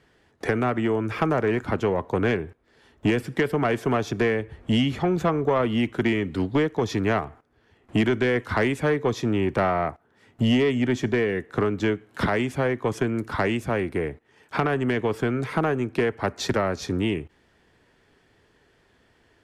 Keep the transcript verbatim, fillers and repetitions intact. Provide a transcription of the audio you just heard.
데나리온 하나를 가져왔거늘 예수께서 말씀하시되 이 형상과 이 글이 누구의 것이냐? 이르되 가이사의 것이니이다. 이에 이르시되 그런즉 가이사의 것은 가이사에게 하나님의 것은 하나님께 바치라 하시니